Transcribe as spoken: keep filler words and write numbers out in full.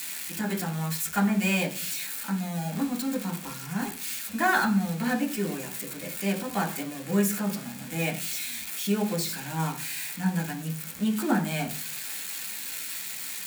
食べたのはふつかめで、あの、まあ、ほとんどパパがあのバーベキューをやってくれて、パパってもうボーイスカウトなので火起こしからなんだかに肉はね